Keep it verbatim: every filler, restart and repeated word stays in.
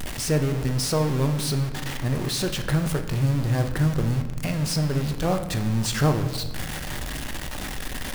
He said he had been so lonesome, and it was such a comfort to him to have company and somebody to talk to in his troubles.